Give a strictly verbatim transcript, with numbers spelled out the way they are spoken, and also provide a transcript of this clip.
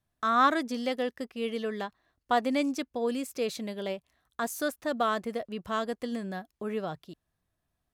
ആറു ജില്ലകൾക്ക് കീഴിലുള്ള പതിനഞ്ച് പോലീസ് സ്റ്റേഷനുകളെ അസ്വസ്ഥബാധിത വിഭാഗത്തിൽ നിന്ന് ഒഴിവാക്കി.